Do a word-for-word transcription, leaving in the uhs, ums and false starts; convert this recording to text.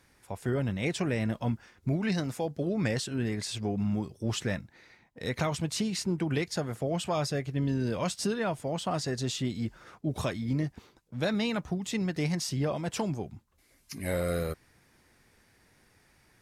fra førende NATO-lande om muligheden for at bruge masseødelæggelsesvåben mod Rusland. Claus Mathiesen, du er lektor ved Forsvarsakademiet, også tidligere forsvarsattaché i Ukraine. Hvad mener Putin med det, han siger om atomvåben? Øh,